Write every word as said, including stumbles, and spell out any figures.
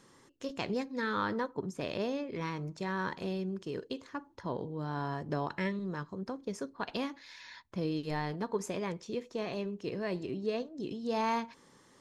Cái cảm giác no nó cũng sẽ làm cho em kiểu ít hấp thụ ờ, đồ ăn mà không tốt cho sức khỏe á. Thì ờ, nó cũng sẽ làm giúp cho em kiểu là giữ dáng giữ da.